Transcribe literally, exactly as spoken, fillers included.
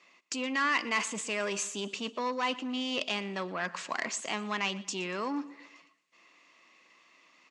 do not necessarily see people like me in the workforce. And when I do,